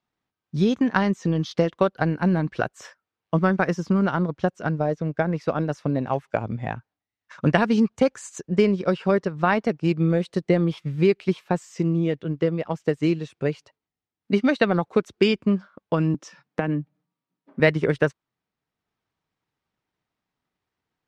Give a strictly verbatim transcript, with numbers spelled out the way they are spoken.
Jeden Einzelnen stellt Gott an einen anderen Platz. Und manchmal ist es nur eine andere Platzanweisung, gar nicht so anders von den Aufgaben her. Und da habe ich einen Text, den ich euch heute weitergeben möchte, der mich wirklich fasziniert und der mir aus der Seele spricht. Ich möchte aber noch kurz beten und dann werde ich euch das